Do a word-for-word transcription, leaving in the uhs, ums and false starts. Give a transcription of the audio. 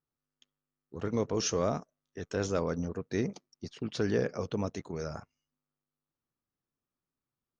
Hurrengo pausoa, eta ez dago hain urruti, itzultzaile automatikoa da.